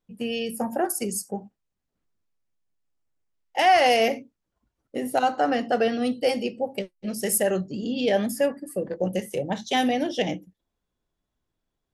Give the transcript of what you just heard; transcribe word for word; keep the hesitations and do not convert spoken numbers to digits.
de São Francisco. É, exatamente. Também não entendi por quê. Não sei se era o dia, não sei o que foi que aconteceu, mas tinha menos gente.